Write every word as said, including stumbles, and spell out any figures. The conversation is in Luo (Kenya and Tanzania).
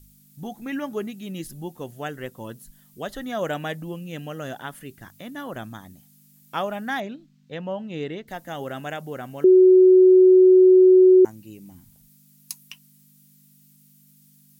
Buk miluongo ni Guinness Book of World Records wacho ni aora maduong'ie moloyo Afrika en aora mane? Aora Nile ema ong'ere kaka aora marabora moloyo ngima.